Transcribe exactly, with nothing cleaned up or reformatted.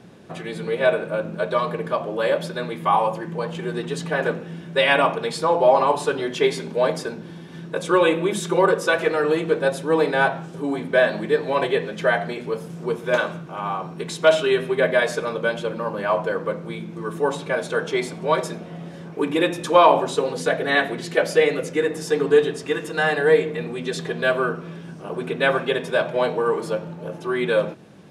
And we had a, a, a dunk and a couple layups, and then we foul a three-point shooter. They just kind of, they add up and they snowball, and all of a sudden you're chasing points. And that's really, we've scored at second in our league, but that's really not who we've been. We didn't want to get in the track meet with, with them, um, especially if we got guys sitting on the bench that are normally out there. But we, we were forced to kind of start chasing points, and we'd get it to twelve or so in the second half. We just kept saying, let's get it to single digits, get it to nine or eight, and we just could never, uh, we could never get it to that point where it was a, a three to